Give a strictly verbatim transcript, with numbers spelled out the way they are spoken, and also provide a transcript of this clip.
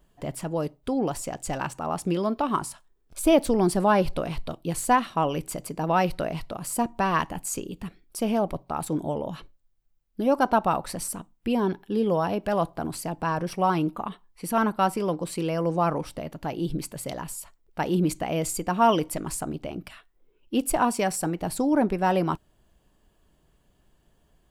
että sä voit tulla sieltä selästä alas milloin tahansa. Se, että sulla on se vaihtoehto ja sä hallitset sitä vaihtoehtoa, sä päätät siitä, se helpottaa sun oloa. No joka tapauksessa pian Liloa ei pelottanut siellä päädys lainkaan. Siis ainakaan silloin, kun sillä ei ollut varusteita tai ihmistä selässä. Tai ihmistä edes sitä hallitsemassa mitenkään. Itse asiassa mitä suurempi välimatka